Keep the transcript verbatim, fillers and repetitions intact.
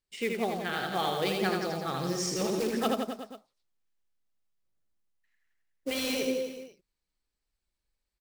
去碰它的话，我印象中好像是十万个。你